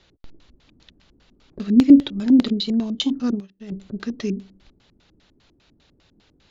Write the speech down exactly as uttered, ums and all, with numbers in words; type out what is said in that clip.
Твои виртуальные друзья очень хорошие, как и ты.